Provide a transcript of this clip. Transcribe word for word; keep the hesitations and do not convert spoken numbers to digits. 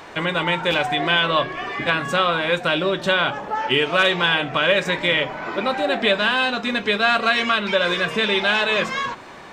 Tremendamente lastimado, cansado de esta lucha. Y Rayman parece que pues no tiene piedad, no tiene piedad Rayman de la dinastía Linares.